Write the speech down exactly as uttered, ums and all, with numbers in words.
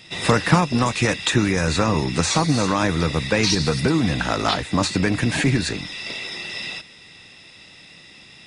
For a cub not yet two years old, the sudden arrival of a baby baboon in her life must have been confusing.